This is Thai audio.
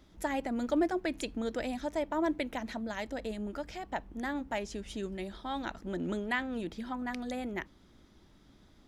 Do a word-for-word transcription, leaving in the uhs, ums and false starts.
ใจแต่มึงก็ไม่ต้องไปจิกมือตัวเองเข้าใจป่ะมันเป็นการทำร้ายตัวเองมึงก็แค่แบบนั่งไปชิวๆในห้องอ่ะเหมือนมึงนั่งอยู่ที่ห้องนั่งเล่นน่ะ